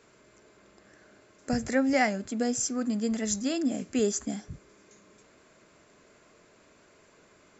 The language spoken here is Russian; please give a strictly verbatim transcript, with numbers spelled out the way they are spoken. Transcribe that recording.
поздравляю у тебя сегодня день рождения песня